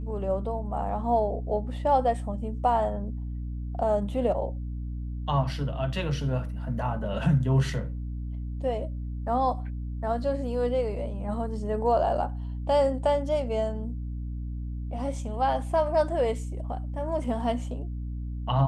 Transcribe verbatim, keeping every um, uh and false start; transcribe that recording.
不流动嘛，然后我不需要再重新办呃居留。啊，是的啊，这个是个很大的优势。对，然后然后就是因为这个原因，然后就直接过来了。但但这边也还行吧，算不上特别喜欢，但目前还行。啊。